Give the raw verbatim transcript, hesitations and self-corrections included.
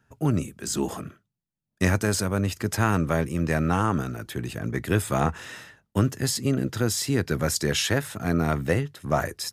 Uni besuchen. Er hatte es aber nicht getan, weil ihm der Name natürlich ein Begriff war und es ihn interessierte, was der Chef einer weltweit